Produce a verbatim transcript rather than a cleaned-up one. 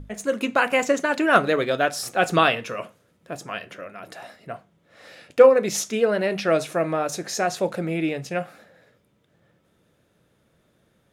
It's Little Geek Podcast. It's not too long. There we go. That's that's my intro. That's my intro. Not, you know, don't want to be stealing intros from uh, successful comedians, you know.